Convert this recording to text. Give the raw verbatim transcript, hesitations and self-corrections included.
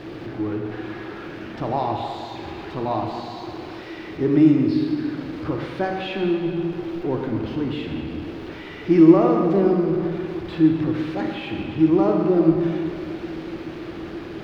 would. Telos, telos. It means perfection or completion. He loved them to perfection. He loved them